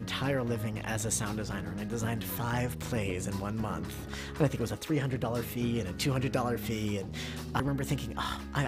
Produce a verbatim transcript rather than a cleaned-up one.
entire living as a sound designer, and I designed five plays in one month. And I think it was a three hundred dollar fee and a two hundred dollar fee, and I remember thinking, oh, I,